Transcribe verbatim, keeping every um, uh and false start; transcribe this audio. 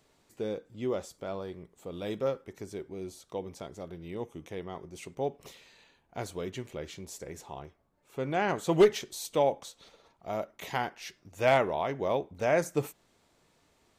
the U S spelling for labour, because it was Goldman Sachs out in New York who came out with this report, as wage inflation stays high for now. So which stocks uh, catch their eye? Well, there's the